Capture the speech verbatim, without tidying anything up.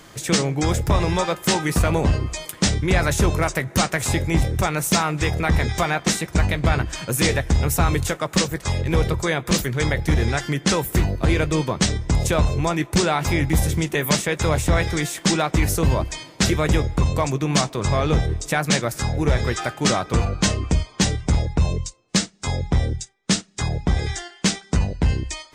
Csorongós panu magad fog vissza, no. Mi ez a sok ratek, betegség, nincs benne szándék, nekem benne, tessék nekem benne az érdek, nem számít csak a profit. Én voltok olyan profit, hogy megtűrődnek, mint Toffi a híradóban. Csak manipulál, hír biztos, mint egy vassajtó, a sajtó is kulát ír, szóval ki vagyok a kamudumától, hallod? Csász meg azt, uralj, hogy te kurátor.